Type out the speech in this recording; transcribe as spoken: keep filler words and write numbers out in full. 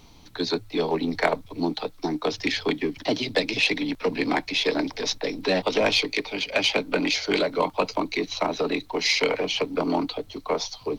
közötti, ahol inkább mondhatnánk azt is, hogy egyéb egészségügyi problémák is jelentkeztek. De az első két esetben is, főleg a hatvankét százalékos esetben mondhatjuk azt, hogy